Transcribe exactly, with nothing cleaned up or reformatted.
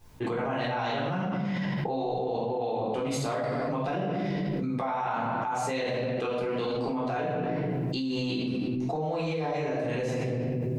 de alguna manera Iron Man o, o, o Tony Stark como tal va a ser Doctor Doom como tal, y cómo llega él a tener ese